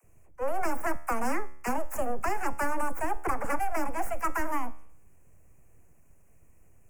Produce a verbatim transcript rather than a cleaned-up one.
मी माझा तणाव आणि चिंता हाताळण्याचे प्रभावी मार्ग शिकत आहे.